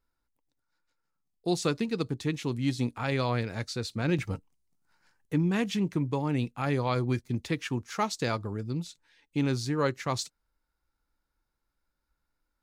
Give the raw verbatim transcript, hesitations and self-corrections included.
Also, think of the potential of using A I in access management. Imagine combining A I with contextual trust algorithms in a zero trust